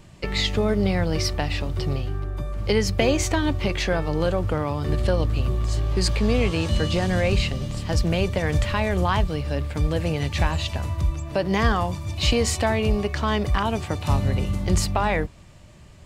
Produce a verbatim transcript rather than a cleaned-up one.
extraordinarily special to me. It is based on a picture of a little girl in the Philippines whose community for generations has made their entire livelihood from living in a trash dump. But now, she is starting to climb out of her poverty, inspired